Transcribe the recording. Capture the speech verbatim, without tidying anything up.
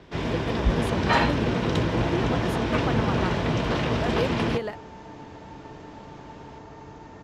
எத்தனை முறை சொன்னாலும் புரிய மாட்டேன், பண்ண மாட்டாங்க. அதான் முடியல.